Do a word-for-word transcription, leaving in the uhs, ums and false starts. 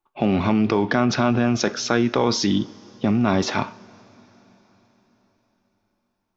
紅磡道間餐廳食西多士飲奶茶